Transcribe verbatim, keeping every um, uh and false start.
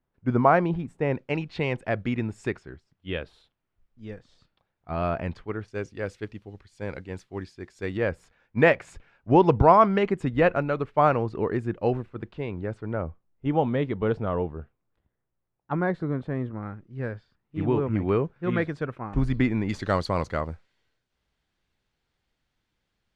Do the Miami Heat stand any chance at beating the Sixers? Yes. Yes. Uh, and Twitter says yes. fifty-four percent against forty-six say yes. Next, will LeBron make it to yet another finals, or is it over for the King? Yes or no? He won't make it, but it's not over. I'm actually going to change mine. Yes. He, he will. will he will? It. He'll He's, make it to the finals. Who's he beating in the Eastern Conference Finals, Calvin?